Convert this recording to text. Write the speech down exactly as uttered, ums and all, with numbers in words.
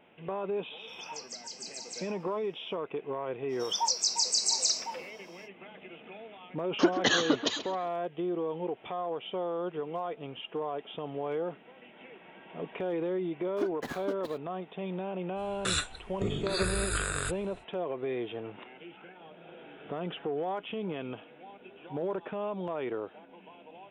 by this integrated circuit right here. Most likely fried due to a little power surge or lightning strike somewhere. Okay, there you go. Repair of a nineteen ninety-nine twenty-seven inch Zenith television. Thanks for watching, and more to come later.